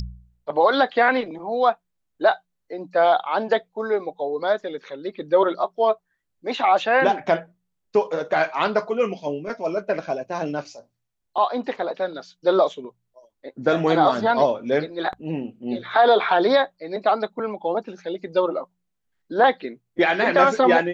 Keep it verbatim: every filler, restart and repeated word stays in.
فبقول لك يعني ان هو لا، انت عندك كل المقومات اللي تخليك الدوري الاقوى، مش لا عشان كان تو- كان عندك كل المقومات ولا انت اللي خلقتها لنفسك؟ اه انت خلقتها لنفسك، ده اللي اقصده. ده انا المهم قصدي عندي، يعني اه لان ان الح- مم. مم. الحاله الحاليه ان انت عندك كل المقومات اللي تخليك الدوري الاقوى، لكن يعني انت احنا في مثلا يعني